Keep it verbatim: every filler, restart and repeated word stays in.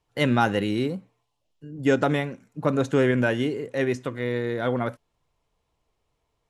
En Madrid, yo también, cuando estuve viviendo allí, he visto que alguna vez